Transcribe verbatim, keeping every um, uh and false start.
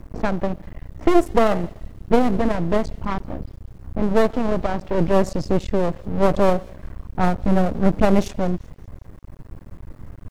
something. Since then, they have been our best partners in working with us to address this issue of water, uh, you know, replenishment.